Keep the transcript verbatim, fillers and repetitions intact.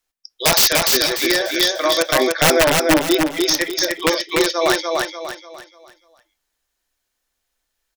La cerveseria es troba tancada amb un dic excepte dos dies a l'any.